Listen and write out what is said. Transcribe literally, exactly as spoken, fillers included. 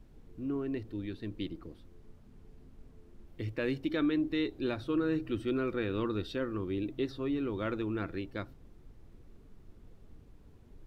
no en estudios empíricos. Estadísticamente, la zona de exclusión alrededor de Chernobyl es hoy el hogar de una rica